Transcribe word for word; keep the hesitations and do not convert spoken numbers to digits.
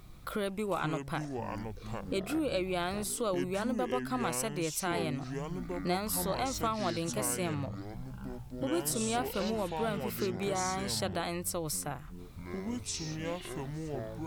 krabi wa anopa edru awia nso a owia no bebo kama se de taaye no nanso emfa hoden kese mo obetumi afemu wo bran fife bia nhada ente wo sa obetumi afemu wo